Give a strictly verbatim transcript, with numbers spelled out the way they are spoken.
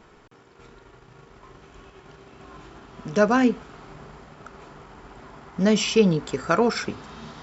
давай на щеники хороший